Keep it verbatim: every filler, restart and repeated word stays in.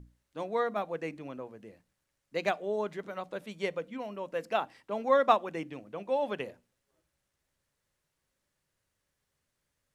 Don't worry about what they're doing over there. They got oil dripping off their feet. Yeah, but you don't know if that's God. Don't worry about what they're doing. Don't go over there.